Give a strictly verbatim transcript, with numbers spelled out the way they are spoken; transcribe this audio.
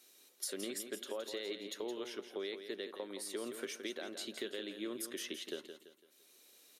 Zunächst betreute er editorische Projekte der Kommission für spätantike Religionsgeschichte.